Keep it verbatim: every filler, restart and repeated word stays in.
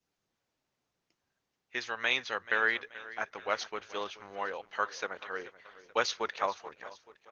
His remains are buried at the Westwood Village Memorial Park Cemetery, Westwood, California.